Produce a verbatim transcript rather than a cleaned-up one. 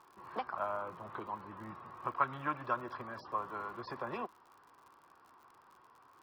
D'accord. Euh, donc dans le début, à peu près le milieu du dernier trimestre de, de cette année.